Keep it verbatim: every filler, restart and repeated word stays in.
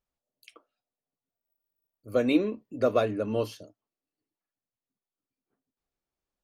Venim de Valldemossa.